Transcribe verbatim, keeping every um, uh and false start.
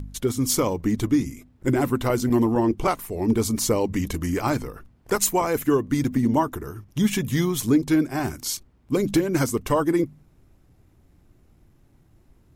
doesn't sell B two B, and advertising on the wrong platform doesn't sell B two B either. That's why if you're a B two B marketer, you should use LinkedIn ads. LinkedIn has the targeting